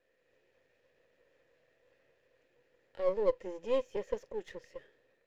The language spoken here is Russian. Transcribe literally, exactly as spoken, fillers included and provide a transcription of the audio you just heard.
Алло, ты здесь? Я соскучился.